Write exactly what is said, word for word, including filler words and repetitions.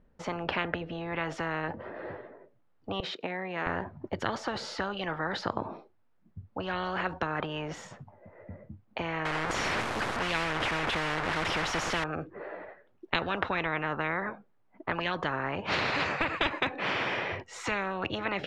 and can be viewed as a niche area, it's also so universal. We all have bodies, and we all encounter the healthcare system at one point or another, and we all die. So even if